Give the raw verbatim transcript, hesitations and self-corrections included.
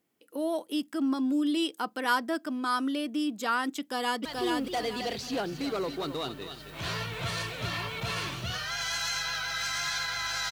ओह् इक ममूली अपराधक मामले दी जांच करा दे